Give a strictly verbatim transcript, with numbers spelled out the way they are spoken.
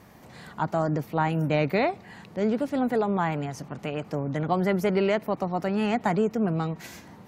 atau The Flying Dagger, dan juga film-film lainnya seperti itu. Dan kalau misalnya bisa dilihat foto-fotonya ya, tadi itu memang